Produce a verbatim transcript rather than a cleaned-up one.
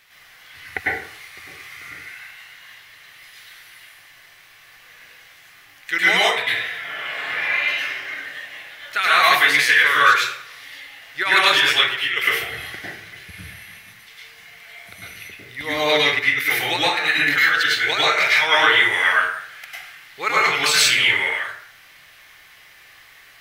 Good morning. It's not obvious to say it first. You all just look beautiful. You all look beautiful. What an encouragement. What a power you are. What a blessing you are.